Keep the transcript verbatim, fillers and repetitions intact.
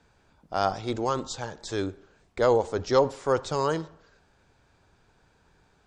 Uh, he'd once had to go off a job for a time.